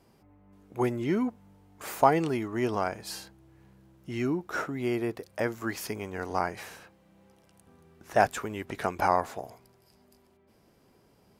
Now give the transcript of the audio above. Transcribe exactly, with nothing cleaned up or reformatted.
When you finally realize you created everything in your life, that's when you become powerful.